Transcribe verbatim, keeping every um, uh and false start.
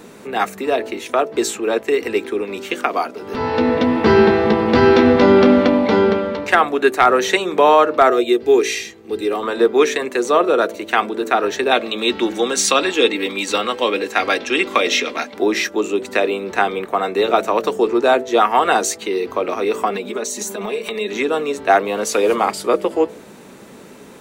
نفتی در کشور به صورت الکترونیکی خبر داده. کمبود تراشه این بار برای بوش. مدیر عامل بوش انتظار دارد که کمبود تراشه در نیمه دوم سال جاری به میزان قابل توجهی کاهش یابد. بوش بزرگترین تامین کننده قطعات خودرو در جهان است که کالاهای خانگی و سیستم‌های انرژی را نیز در میان سایر محصولات خود